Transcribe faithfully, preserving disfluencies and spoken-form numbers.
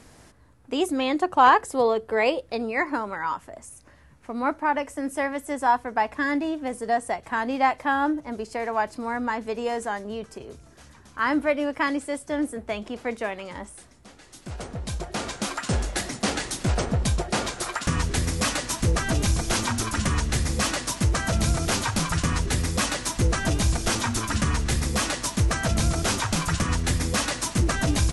These Manta clocks will look great in your home or office. For more products and services offered by Condi, visit us at condi dot com and be sure to watch more of my videos on YouTube. I'm Brittany with Condi Systems, and thank you for joining us.